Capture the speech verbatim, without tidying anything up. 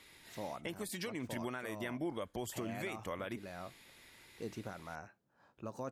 E in questi giorni un tribunale di Amburgo ha posto il veto alla ripresa